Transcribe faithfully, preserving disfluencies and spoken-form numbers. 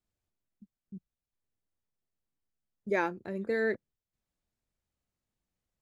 Yeah, I think they're